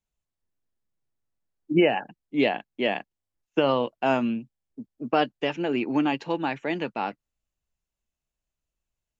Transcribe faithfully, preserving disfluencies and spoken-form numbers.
Yeah, yeah, yeah. So, um, but definitely when I told my friend about